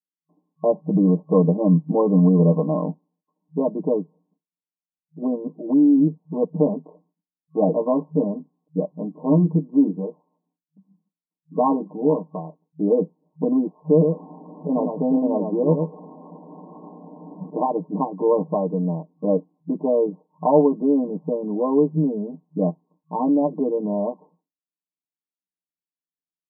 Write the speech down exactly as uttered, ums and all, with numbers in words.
has to be restored to Him more than we would ever know. Yeah, because when we repent right. of our sin yeah. and turn to Jesus, God is glorified. He is. When we sit in our sin and our guilt, God is not glorified in that. Right. Because all we're doing is saying, woe is me. Yeah. I'm not good enough.